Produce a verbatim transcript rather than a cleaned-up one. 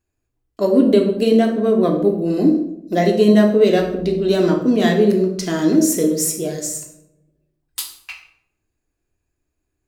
obudde bugenda kuba bwa bbugumu nga ligenda kubeera ku diguli ya makumi abiri mu ttaano Celsius.